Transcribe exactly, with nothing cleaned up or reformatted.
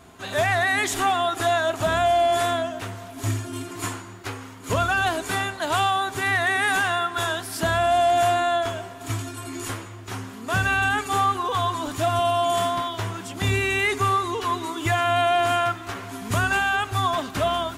عشق در بر کله بنهادم از سر منم محتاج میگویم منم محتاج